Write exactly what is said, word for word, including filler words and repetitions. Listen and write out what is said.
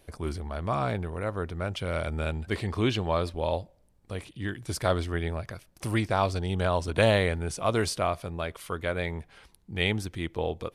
like losing my mind or whatever, dementia. And then the conclusion was, well, like you're, this guy was reading like a three thousand emails a day and this other stuff and like forgetting names of people. But